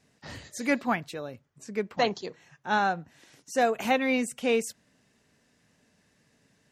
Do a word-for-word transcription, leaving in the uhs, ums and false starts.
It's a good point, Julie. It's a good point. Thank you. Um, so Henry's case